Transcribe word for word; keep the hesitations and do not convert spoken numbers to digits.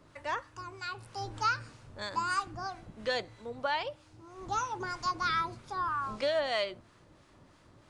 Karnataka. Uh. Good. Good. Mumbai? Mumbai, Maharashtra. Good.